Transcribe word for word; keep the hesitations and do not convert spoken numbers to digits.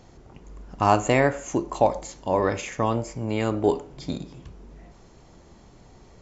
Are There Food Courts Or restaurants near Boat Quay